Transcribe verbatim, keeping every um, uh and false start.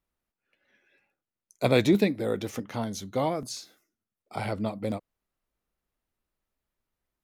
And I do think there are different kinds of gods. I have not been up